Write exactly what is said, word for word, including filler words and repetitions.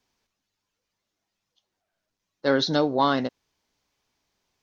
There is no wine.